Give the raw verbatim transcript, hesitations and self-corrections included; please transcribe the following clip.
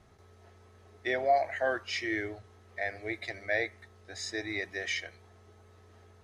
It won't hurt you, and we can make the city edition.